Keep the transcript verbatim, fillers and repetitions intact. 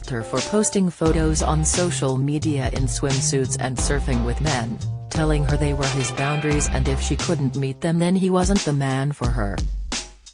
for posting photos on social media in swimsuits and surfing with men, telling her they were his boundaries and if she couldn't meet them then he wasn't the man for her.